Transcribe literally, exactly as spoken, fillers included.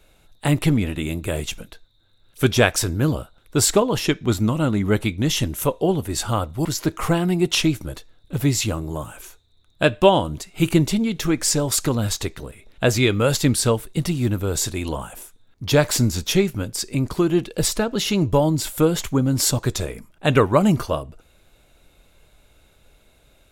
and community engagement. For Jackson Miller, the scholarship was not only recognition for all of his hard work, it was the crowning achievement of his young life. At Bond, he continued to excel scholastically as he immersed himself into university life. Jackson's achievements included establishing Bond's first women's soccer team and a running club